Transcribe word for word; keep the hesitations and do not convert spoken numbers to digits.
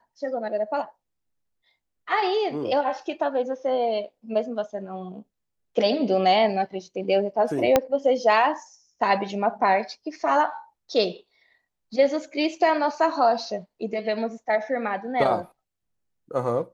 chegou na hora da palavra. Aí, hum. eu acho que talvez você, mesmo você não crendo, né, não acredita em Deus e tal, Sim. creio que você já sabe de uma parte que fala que Jesus Cristo é a nossa rocha e devemos estar firmados nela. Tá. Uhum.